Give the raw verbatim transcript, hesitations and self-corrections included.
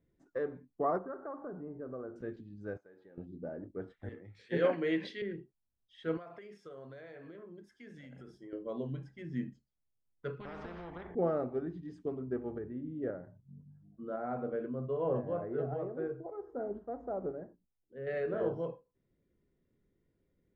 É quase uma calça jeans de adolescente de dezessete anos de idade, praticamente. Realmente chama atenção, né? É mesmo muito esquisito, assim, é um valor muito esquisito. Depois Mas disso, devolver quando? Ele te disse quando devolveria? nada, velho. Ele mandou, eu É, vou, aí, eu vou aí é uma até. exploração disfarçada, né? É, não, eu É, vou,